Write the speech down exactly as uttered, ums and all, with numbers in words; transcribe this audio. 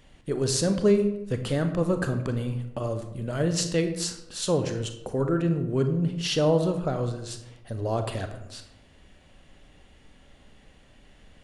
It was simply the camp of a company of United States soldiers quartered in wooden shells of houses and log cabins.